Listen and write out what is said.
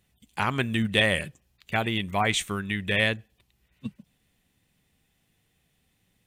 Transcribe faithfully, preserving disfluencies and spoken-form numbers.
I'm a new dad. Got any advice for a new dad?